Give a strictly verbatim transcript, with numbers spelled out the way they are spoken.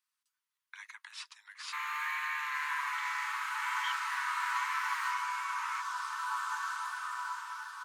La capacité maximale.